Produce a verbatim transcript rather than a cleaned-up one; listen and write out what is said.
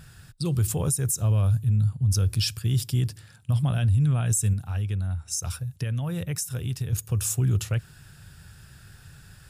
So, bevor es jetzt aber in unser Gespräch geht, nochmal ein Hinweis in eigener Sache. Der neue Extra E T F Portfolio Track